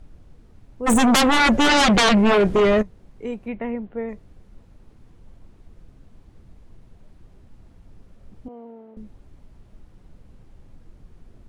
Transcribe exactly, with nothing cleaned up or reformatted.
वो जिंदा भी होती है या डेड भी होती है एक ही टाइम पे। हम्म